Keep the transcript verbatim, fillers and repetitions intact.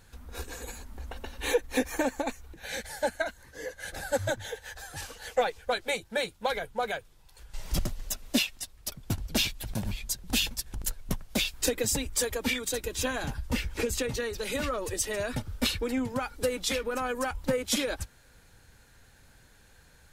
Right, right, me, me, my go, my go. Take a seat, take a pew, take a chair. Cause J J the hero is here. When you rap, they jeer. When I rap, they cheer.